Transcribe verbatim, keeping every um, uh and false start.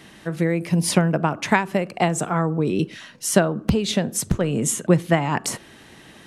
We're very concerned about traffic, as are we. So patience, please, with that.